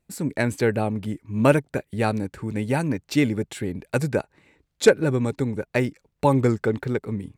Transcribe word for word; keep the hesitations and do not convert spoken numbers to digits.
ꯑꯃꯁꯨꯡ ꯑꯦꯝꯁꯇꯔꯗꯥꯝꯒꯤ ꯃꯔꯛꯇ ꯌꯥꯝꯅ ꯊꯨꯅ ꯌꯥꯡꯅ ꯆꯦꯜꯂꯤꯕ ꯇ꯭ꯔꯦꯟ ꯑꯗꯨꯗ ꯆꯠꯂꯕ ꯃꯇꯨꯡꯗ ꯑꯩ ꯄꯥꯡꯒꯜ ꯀꯟꯈꯠꯂꯛꯑꯝꯃꯤ ꯫